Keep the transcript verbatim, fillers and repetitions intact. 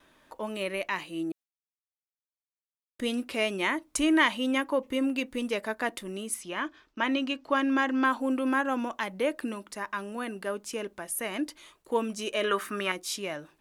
ong'ere ahinya. Piny Kenya tin ahinya kopim gi pinje kaka Tunisia, manigi kwan mar mahundu maromo adek nukta ang'wen gi auchiel pasent kuom ji eluf mia achiel.